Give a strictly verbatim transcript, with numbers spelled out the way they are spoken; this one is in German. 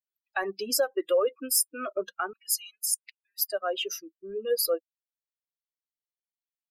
An dieser bedeutendsten und angesehensten österreichischen Bühne soll